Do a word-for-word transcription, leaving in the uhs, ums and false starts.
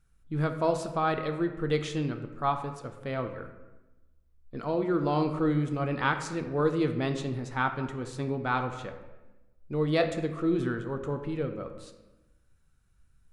You have falsified every prediction of the prophets of failure. In all your long cruise, not an accident worthy of mention has happened to a single battleship, nor yet to the cruisers or torpedo boats.